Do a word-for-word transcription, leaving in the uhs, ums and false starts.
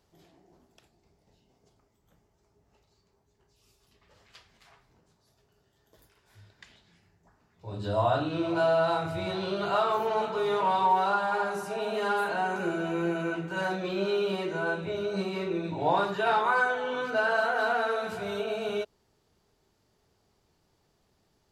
وجعلنا في الأرض رواسي أن تميد بهم وجعلنا